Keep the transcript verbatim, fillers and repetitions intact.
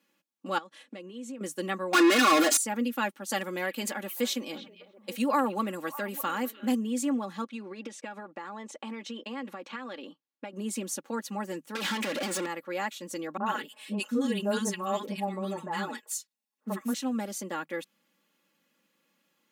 Well, magnesium is the number one mineral that seventy-five percent of Americans are deficient in. If you are a woman over thirty-five, magnesium will help you rediscover balance, energy, and vitality. Magnesium supports more than three hundred enzymatic reactions in your body, including those involved in hormonal balance. From functional medicine doctors